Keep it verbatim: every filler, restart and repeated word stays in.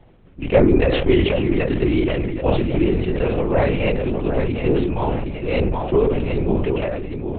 becoming that switch and that lead and possibly into the right hand of the right hand and move and move and move the cat.